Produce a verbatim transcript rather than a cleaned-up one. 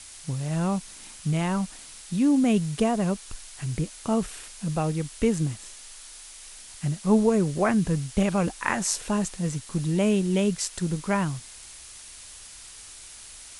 Well, now you may get up and be off about your business. And away went the devil as fast as he could lay legs to the ground.